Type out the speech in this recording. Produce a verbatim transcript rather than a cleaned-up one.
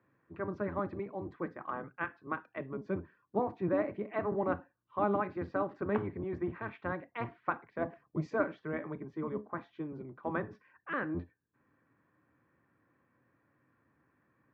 and come and say hi to me on Twitter. I am at Matt Edmondson. Whilst you're there, if you ever want to highlight yourself to me, you can use the hashtag F Factor. We search through it and we can see all your questions and comments. And